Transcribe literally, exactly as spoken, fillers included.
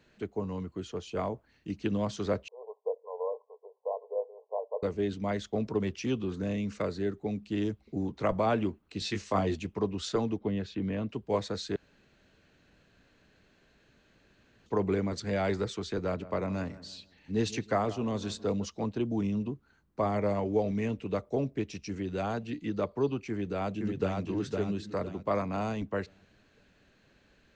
econômico e social, e que nossos ativos tecnológicos do Estado devem estar cada vez mais comprometidos, né, em fazer com que o trabalho que se faz de produção do conhecimento possa ser problemas reais da sociedade paranaense. Neste caso, nós estamos contribuindo para o aumento da competitividade e da produtividade da indústria no estado do Paraná, em parceria